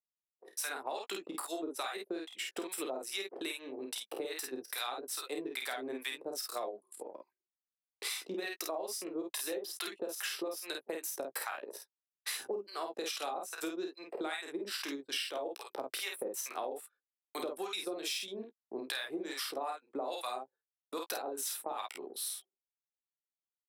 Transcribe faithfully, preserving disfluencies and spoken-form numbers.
Seine Haut durch die grobe Seife, die stumpfen Rasierklingen und die Kälte des gerade zu Ende gegangenen Winters rau geworden. Die Welt draußen wirkte selbst durch das geschlossene Fenster kalt. Unten auf der Straße wirbelten kleine Windstöße Staub und Papierfetzen auf, und obwohl die Sonne schien und der Himmel strahlend blau war, wirkte alles farblos.